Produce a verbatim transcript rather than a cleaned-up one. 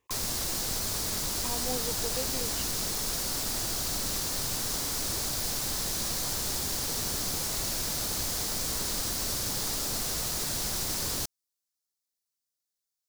А музыку выключи.